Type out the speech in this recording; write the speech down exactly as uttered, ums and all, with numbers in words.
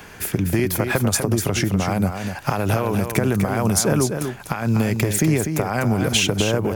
في البيت، فنحب نستضيف رشيد معانا على الهواء ونتكلم معاه ونسأله عن كيفية تعامل الشباب